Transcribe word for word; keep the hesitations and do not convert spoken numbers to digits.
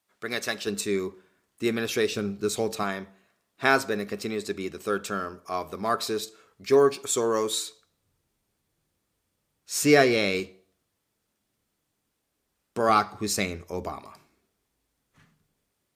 bring attention to the administration this whole time has been and continues to be the third term of the Marxist George Soros, C I A, Barack Hussein Obama.